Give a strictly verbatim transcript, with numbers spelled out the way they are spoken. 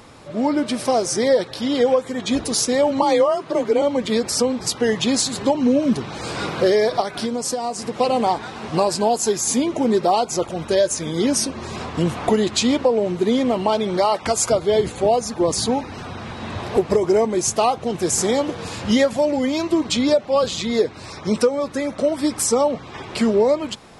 orgulho de fazer aqui, eu acredito ser o maior programa de redução de desperdícios do mundo, é, aqui na Ceasa do Paraná. Nas nossas cinco unidades acontecem isso, em Curitiba, Londrina, Maringá, Cascavel e Foz do Iguaçu. O programa está acontecendo e evoluindo dia após dia. Então eu tenho convicção que o ano de